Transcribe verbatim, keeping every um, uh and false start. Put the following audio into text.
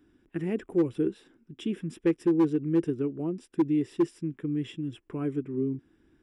At headquarters, the Chief Inspector was admitted at once to the Assistant Commissioner's private room.